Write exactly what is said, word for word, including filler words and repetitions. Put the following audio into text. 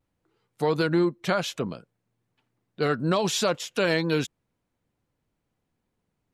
for the New Testament. There's no such thing as